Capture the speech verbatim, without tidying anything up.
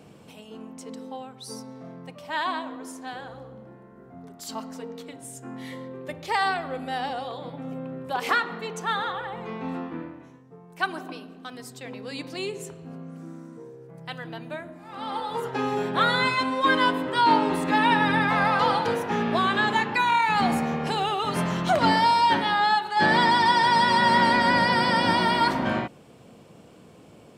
Painted horse, the carousel, the chocolate kiss, the caramel, the happy time. Come with me on this journey, will you please? And remember, I am one of those girls, one of the girls who's one of them.